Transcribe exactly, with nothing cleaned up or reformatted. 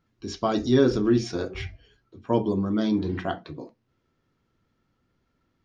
Despite years of research, the problem remained intractable.